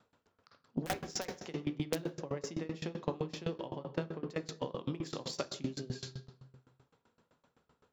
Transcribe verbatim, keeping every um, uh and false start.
White sites can be developed for residential, commercial, or hotel projects or a mix of such uses.